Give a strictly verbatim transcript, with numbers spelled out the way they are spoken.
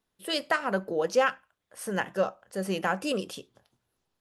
最大的国家是哪个？这是一道地理题。